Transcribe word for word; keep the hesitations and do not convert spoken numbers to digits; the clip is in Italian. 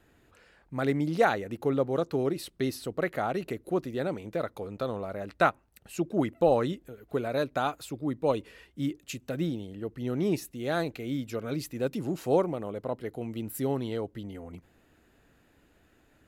ma le migliaia di collaboratori, spesso precari, che quotidianamente raccontano la realtà, su cui poi, eh, quella realtà su cui poi i cittadini, gli opinionisti e anche i giornalisti da tivù formano le proprie convinzioni e opinioni.